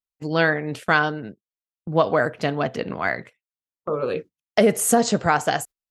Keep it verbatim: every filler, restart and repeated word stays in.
learned from what worked and what didn't work. Totally. It's such a process.